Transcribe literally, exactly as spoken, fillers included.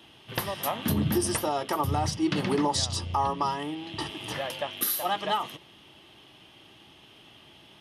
This is the kind of last evening we lost our mind. What happened now?